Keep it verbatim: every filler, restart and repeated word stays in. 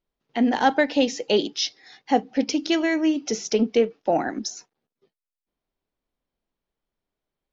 and the uppercase H have particularly distinctive forms.